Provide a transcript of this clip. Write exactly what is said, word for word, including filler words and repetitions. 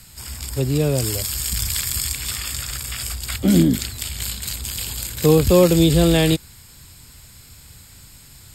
ਵਧੀਆ ਗੱਲ ਹੈ। ਦੋਸਤੋ ਐਡਮਿਸ਼ਨ ਲੈਣੀ